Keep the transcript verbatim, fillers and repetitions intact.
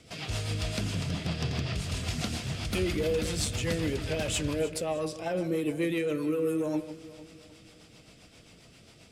Hey guys, this is Jeremy with Passion Reptiles. I haven't made a video in a really long